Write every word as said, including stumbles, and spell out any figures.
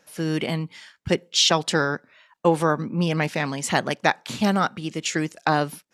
food and put shelter over me and my family's head. Like that cannot be the truth of